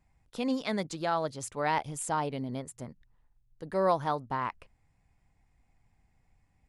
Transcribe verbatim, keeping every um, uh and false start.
Kenny and the geologist were at his side in an instant. The girl held back.